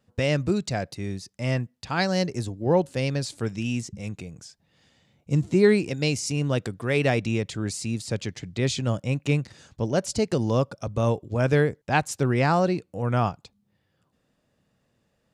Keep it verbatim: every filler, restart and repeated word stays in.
bamboo tattoos, and Thailand is world famous for these inkings. In theory, it may seem like a great idea to receive such a traditional inking, but let's take a look about whether that's the reality or not.